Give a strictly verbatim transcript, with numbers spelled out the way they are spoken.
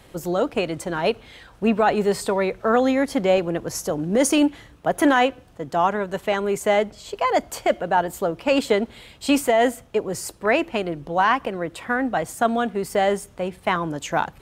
was located tonight. We brought you this story earlier today when it was still missing, but tonight the daughter of the family said she got a tip about its location. She says it was spray painted black and returned by someone who says they found the truck.